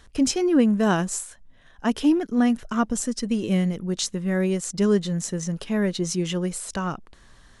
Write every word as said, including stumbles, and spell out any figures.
Continuing thus, I came at length opposite to the inn at which the various diligences and carriages usually stopped.